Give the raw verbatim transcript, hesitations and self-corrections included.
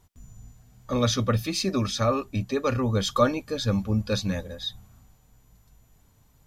En la superfície dorsal hi té berrugues còniques amb puntes negres.